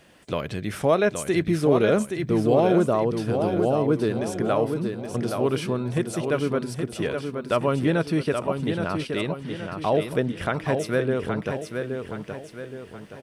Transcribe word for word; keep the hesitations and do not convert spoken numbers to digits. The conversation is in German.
Leute, die vorletzte Leute, die Episode, vorletzte Episode, The War Without, The War, The War Within ist gelaufen ist und es wurde schon hitzig darüber diskutiert. Da wollen wir natürlich jetzt auch nicht nachstehen, auch wenn die Krankheitswelle und